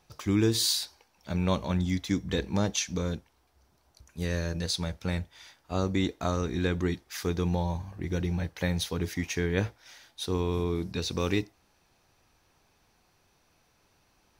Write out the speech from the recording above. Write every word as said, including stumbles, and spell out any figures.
clueless. I'm not on YouTube that much, but yeah, that's my plan. I'll be I'll elaborate furthermore regarding my plans for the future. Yeah, so that's about it.